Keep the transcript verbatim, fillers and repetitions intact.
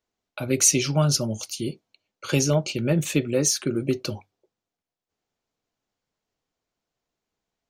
avec ses joints en mortier, présente les mêmes faiblesses que le béton.